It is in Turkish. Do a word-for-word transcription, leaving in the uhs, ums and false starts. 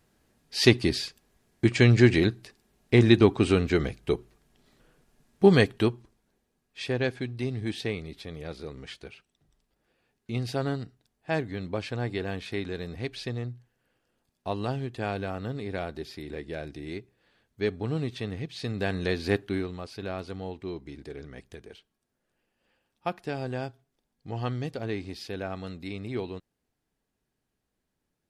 sekiz. Üçüncü cilt elli dokuzuncu mektup. Bu mektup Şerefüddin Hüseyin için yazılmıştır. İnsanın her gün başına gelen şeylerin hepsinin Allahü Teala'nın iradesiyle geldiği ve bunun için hepsinden lezzet duyulması lazım olduğu bildirilmektedir. Hak Teâlâ Muhammed aleyhisselam'ın dini yolun